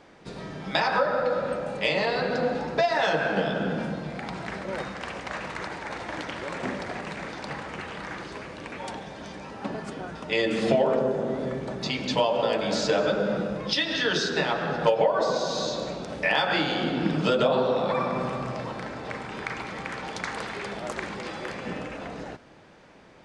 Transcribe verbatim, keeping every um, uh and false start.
Maverick and Ben. In fourth, Team twelve ninety-seven, Ginger Snap the horse, Abby the dog.